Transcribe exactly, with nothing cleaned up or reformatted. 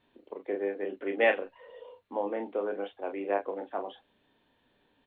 porque desde el primer momento de nuestra vida comenzamos